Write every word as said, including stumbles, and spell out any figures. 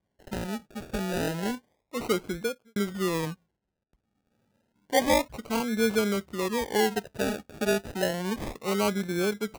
temiz kısımlarını bu şekilde temizliyorum. Daha çıkan gözenekleri oldukça kireçlenmiş olabiliyor. Bu